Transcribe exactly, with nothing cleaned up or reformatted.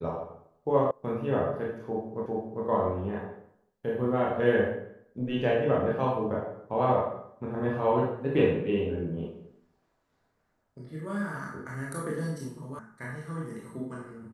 หรอพวกคนที่แบบเคยทุกข์มาทุกข์มาก่อนอย่างเงี้ยเคยพูดว่าเออดีใจที่แบบได้เข้าคุกแบบเพราะว่าแบบมันทำให้เขาได้เปลี่ยนตัวเองอะไรอย่างงี้ผมคิดว่าอันนั้นก็เป็นเรื่องจริงเพราะว่าการที่เข้าไปอยู่ในคุกมัน